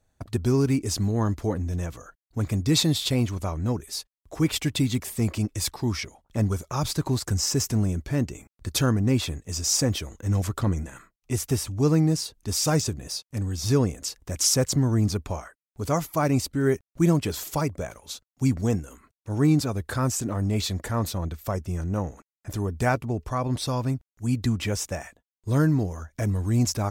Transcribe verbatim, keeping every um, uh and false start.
Adaptability is more important than ever. When conditions change without notice, quick strategic thinking is crucial. And with obstacles consistently impending, determination is essential in overcoming them. It's this willingness, decisiveness, and resilience that sets Marines apart. With our fighting spirit, we don't just fight battles, we win them. Marines are the constant our nation counts on to fight the unknown. And through adaptable problem solving, we do just that. Learn more at marines dot